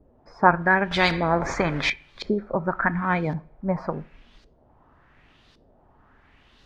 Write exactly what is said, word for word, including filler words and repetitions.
Sardar Jaimal Singh, Chief of the Kanhaiya Missile.